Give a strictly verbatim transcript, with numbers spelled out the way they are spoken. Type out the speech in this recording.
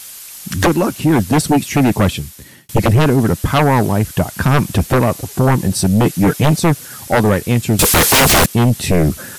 Good luck. Here's this week's trivia question. You can head over to power life dot com to fill out the form and submit your answer. All the right answers are entered into